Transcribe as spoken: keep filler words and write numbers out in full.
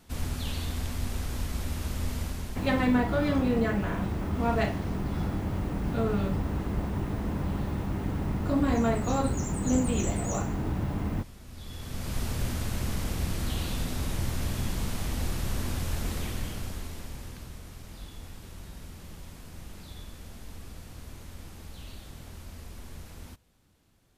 ยังไงมาก็ยังยืนยันนะว่าแบบเออก็ไม่ไม่ก็เล่นดีแล้วอะ